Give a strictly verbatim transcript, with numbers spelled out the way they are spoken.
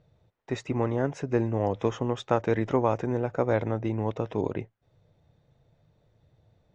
Testimonianze del nuoto sono state ritrovate nella caverna dei nuotatori.